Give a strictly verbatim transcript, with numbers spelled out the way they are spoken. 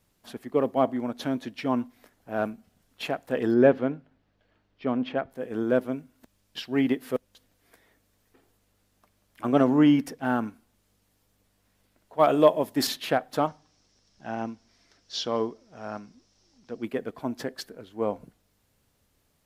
So if you've got a Bible, you want to turn to John um, chapter eleven. John chapter eleven. Just read it first. I'm going to read um, quite a lot of this chapter, um, so um, that we get the context as well.